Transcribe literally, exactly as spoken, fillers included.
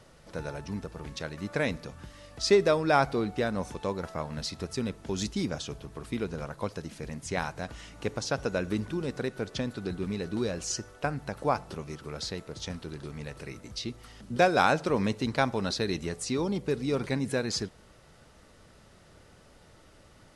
dalla Giunta Provinciale di Trento. Se da un lato il piano fotografa una situazione positiva sotto il profilo della raccolta differenziata, che è passata dal ventuno virgola tre per cento del duemiladue al settantaquattro virgola sei per cento del duemilatredici, dall'altro mette in campo una serie di azioni per riorganizzare il servizio